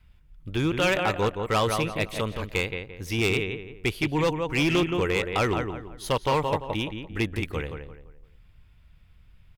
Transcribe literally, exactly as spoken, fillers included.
দুয়োটাৰে আগত crouching action থাকে যিয়ে পেশীবোৰক প্ৰিলোড কৰে আৰু শ্বটৰ শক্তি বৃদ্ধি কৰে।